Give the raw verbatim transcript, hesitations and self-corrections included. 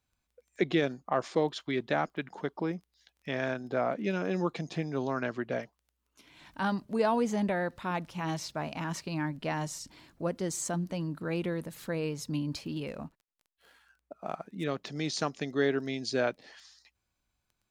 again, our folks, we adapted quickly, and uh, you know, and we're continuing to learn every day. Um, we always end our podcast by asking our guests, what does something greater, the phrase, mean to you? Uh, you know, to me, something greater means that